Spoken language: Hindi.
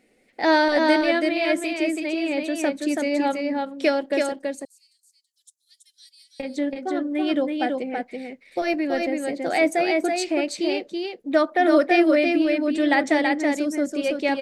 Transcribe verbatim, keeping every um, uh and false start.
अ, दुनिया में ऐसी चीज नहीं है जो सब चीजें हम हम क्योर कर सकते हैं, जिनको हम नहीं रोक पाते हैं कोई भी वजह से। तो ऐसा ही कुछ है कि डॉक्टर होते हुए भी वो जो लाचारी महसूस होती है कि आप